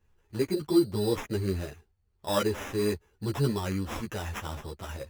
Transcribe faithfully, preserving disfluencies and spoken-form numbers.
لیکن کوئی دوست نہیں ہے اور اس سے مجھے مایوسی کا احساس ہوتا ہے۔